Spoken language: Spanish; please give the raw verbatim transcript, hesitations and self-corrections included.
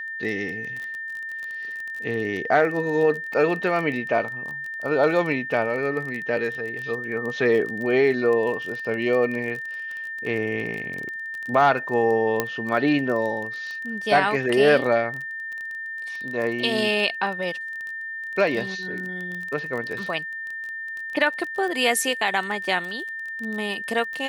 este eh, algo, algún tema militar, ¿no? Al- Algo, militar, algo de los militares ahí, esos días, no sé, vuelos, este, aviones, eh, barcos, submarinos, Ya, tanques de ok. guerra, de ahí Eh, a ver. playas, eh, mm, básicamente eso. bueno, creo que podrías llegar a Miami. Me, creo que